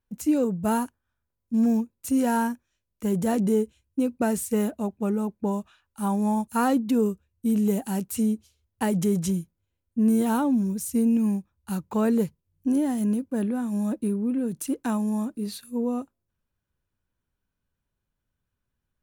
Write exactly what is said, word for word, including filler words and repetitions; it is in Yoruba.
tí ò bá mu tí a tẹ̀jáde nípasẹ̀ ọ̀pọ̀lọpọ̀ àwọn àjọ ilẹ̀ àti àjèjì ni a mú sínú àkọọ́lẹ̀, ní àìní pẹ̀lú àwọn ìwúlò tí àwọn ìṣòwò